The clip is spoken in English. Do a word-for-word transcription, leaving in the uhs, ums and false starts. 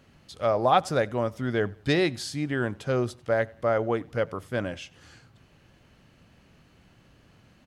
Uh, lots of that going through there. Big cedar and toast backed by white pepper finish.